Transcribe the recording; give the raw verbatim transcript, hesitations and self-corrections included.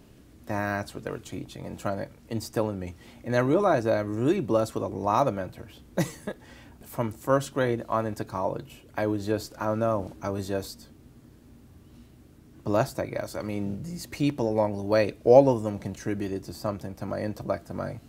That's what they were teaching and trying to instill in me. And I realized that I'm really blessed with a lot of mentors. From first grade on into college, I was just, I don't know, I was just blessed, I guess. I mean, these people along the way, all of them contributed to something, to my intellect, to my